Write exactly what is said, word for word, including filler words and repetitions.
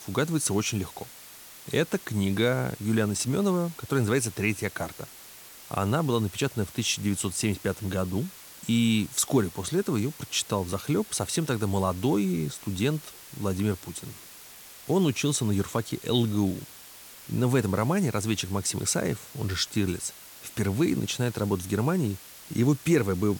угадывается очень легко. Это книга Юлиана Семенова, которая называется «Третья карта». Она была напечатана в тысяча девятьсот семьдесят пятом году, и вскоре после этого ее прочитал взахлеб совсем тогда молодой студент Владимир Путин. Он учился на юрфаке эл гэ у. Но в этом романе разведчик Максим Исаев, он же Штирлиц, впервые начинает работать в Германии. Его первая